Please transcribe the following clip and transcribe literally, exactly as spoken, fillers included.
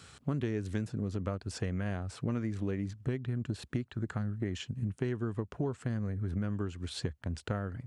One day, as Vincent was about to say Mass, one of these ladies begged him to speak to the congregation in favor of a poor family whose members were sick and starving.